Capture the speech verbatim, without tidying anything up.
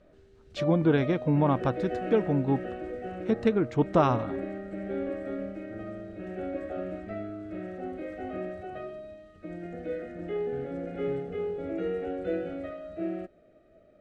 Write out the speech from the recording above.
직원들에게 공무원 아파트 특별 공급 혜택을 줬다.